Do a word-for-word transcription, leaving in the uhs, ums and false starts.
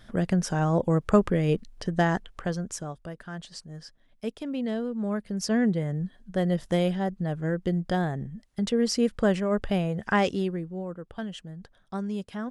reconcile or appropriate to that present self by consciousness, it can be no more concerned in than if they had never been done, and to receive pleasure or pain, that is reward or punishment, on the account